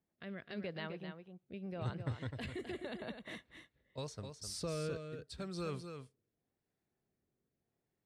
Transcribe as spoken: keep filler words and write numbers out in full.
I'm I'm, I'm good now. I'm good we, can, now. we can we can go on. Go on. Awesome. awesome. So, so in terms, in terms of, of